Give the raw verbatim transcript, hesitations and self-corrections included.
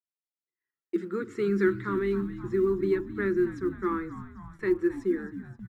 If good things are coming, there will be a pleasant surprise, said the seer.